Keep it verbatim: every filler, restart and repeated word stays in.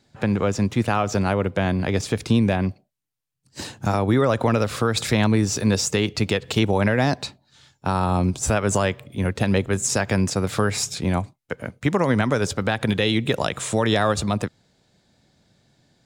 happened was in two thousand. I would have been, I guess, fifteen then. Uh, we were like one of the first families in the state to get cable internet. Um, so that was like, you know, ten megabits a second. So the first, you know, people don't remember this, but back in the day, you'd get like forty hours a month of